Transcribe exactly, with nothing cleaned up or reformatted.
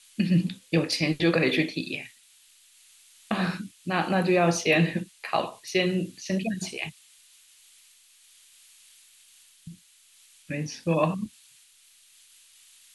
有钱就可以去体验啊，那那就要先考，先先赚钱，没错。